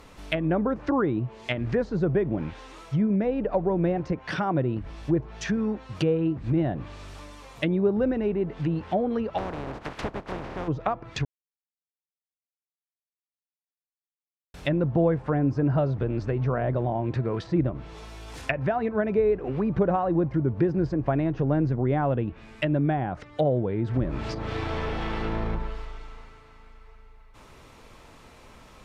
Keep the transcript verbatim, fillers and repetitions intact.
And number three, and this is a big one, you made a romantic comedy with two gay men, and you eliminated the only audience that typically shows up to and the boyfriends and husbands they drag along to go see them. At Valiant Renegade, we put Hollywood through the business and financial lens of reality, and the math always wins.